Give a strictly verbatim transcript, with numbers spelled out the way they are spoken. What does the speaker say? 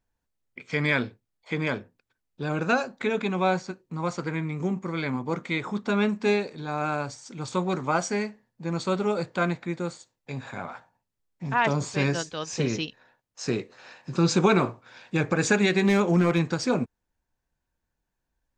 Genial, genial. La verdad, creo que no vas, no vas a tener ningún problema, porque justamente las, los software base de nosotros están escritos en Java. Ah, estupendo, Entonces, entonces, sí, sí. sí. Entonces, bueno, y al parecer ya tiene una orientación.